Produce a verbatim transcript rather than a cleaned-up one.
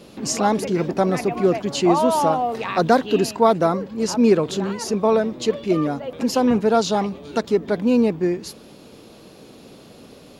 islamskich, aby tam nastąpiło odkrycie Jezusa, a dar, który składam, jest miro, czyli symbolem cierpienia. Tym samym wyrażam takie pragnienie, by